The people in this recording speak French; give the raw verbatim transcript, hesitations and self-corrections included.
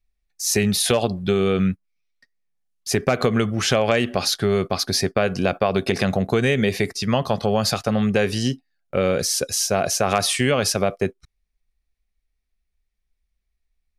c'est une sorte de... C'est pas comme le bouche à oreille parce que, parce que c'est pas de la part de quelqu'un qu'on connaît, mais effectivement, quand on voit un certain nombre d'avis, euh, ça, ça, ça rassure et ça va peut-être